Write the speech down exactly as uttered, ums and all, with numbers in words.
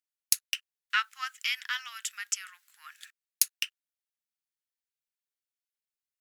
Apoth en alot matero kuon.